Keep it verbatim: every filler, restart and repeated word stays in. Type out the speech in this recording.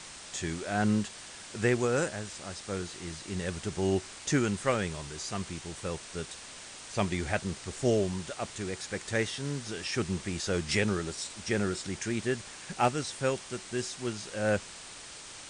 to, and there were, as I suppose is inevitable, to and froing on this. Some people felt that somebody who hadn't performed up to expectations shouldn't be so generous, generously treated. Others felt that this was uh,